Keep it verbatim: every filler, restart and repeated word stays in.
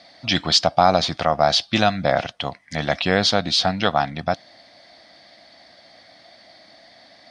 Oggi questa pala si trova a Spilamberto, nella chiesa di San Giovanni Battista.